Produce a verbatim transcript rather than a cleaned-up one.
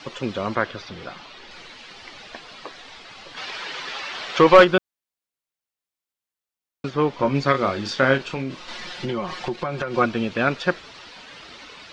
부총장은 밝혔습니다. 조 바이든 소 검사가 이스라엘 총리와 국방장관 등에 대한 체포